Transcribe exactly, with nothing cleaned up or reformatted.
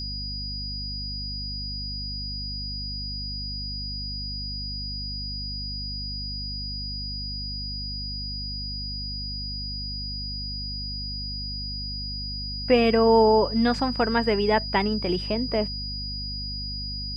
Pero no son formas de vida tan inteligentes.